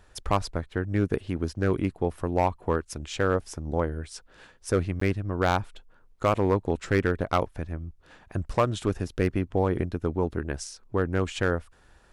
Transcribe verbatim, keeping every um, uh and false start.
Prospector knew that he was no equal for law courts and sheriffs and lawyers, so he made him a raft, got a local trader to outfit him, and plunged with his baby boy into the wilderness, where no sheriff